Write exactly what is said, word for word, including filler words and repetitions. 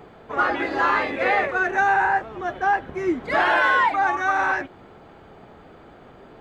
भारत माता की जय। भारत